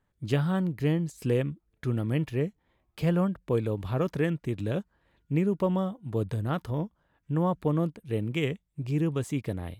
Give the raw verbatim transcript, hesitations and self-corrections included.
ᱡᱟᱦᱟᱱ grand slam tournament ᱨᱮ ᱠᱷᱮᱞᱚᱸᱰ ᱯᱳᱭᱞᱳ ᱵᱷᱟᱨᱚᱛ ᱨᱮᱱ ᱛᱤᱨᱞᱟᱹ ᱱᱤᱨᱩᱯᱚᱢᱟ ᱵᱳᱭᱫᱚᱱᱟᱛᱷ ᱦᱚᱸ ᱱᱚᱣᱟ ᱯᱚᱱᱚᱛ ᱨᱮᱱᱜᱮ ᱜᱤᱨᱟᱹᱵᱟᱹᱥᱤ ᱠᱟᱱᱟᱭ ᱾